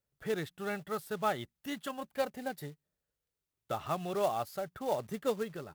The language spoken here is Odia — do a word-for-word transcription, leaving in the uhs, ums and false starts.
ବୁଫେ ରେଷ୍ଟୁରାଣ୍ଟର ସେବା ଏତେ ଚମତ୍କାର ଥିଲା ଯେ, ତାହା ମୋର ଆଶାଠୁ ଅଧିକ ହୋଇଗଲା!